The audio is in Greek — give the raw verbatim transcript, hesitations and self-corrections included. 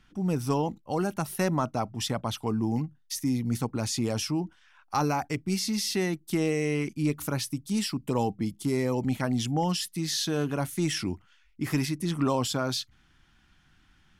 πούμε εδώ όλα τα θέματα που σε απασχολούν στη μυθοπλασία σου, αλλά επίσης και οι εκφραστικοί σου τρόποι και ο μηχανισμός της γραφής σου, η χρήση της γλώσσας.